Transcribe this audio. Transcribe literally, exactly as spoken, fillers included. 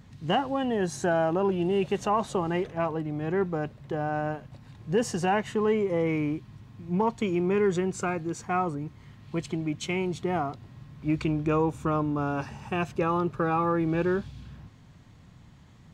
That one is a little unique. It's also an eight outlet emitter, but uh, this is actually a multi-emitters inside this housing, which can be changed out. You can go from a half gallon per hour emitter